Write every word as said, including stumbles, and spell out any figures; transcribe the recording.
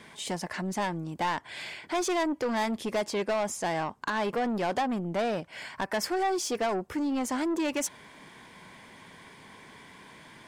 주셔서 감사합니다. 한 시간 동안 귀가 즐거웠어요. 아, 이건 여담인데 아까 소연 씨가 오프닝에서 한디에게